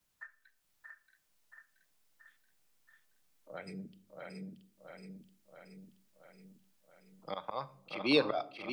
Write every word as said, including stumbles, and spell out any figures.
اها كبير بقى.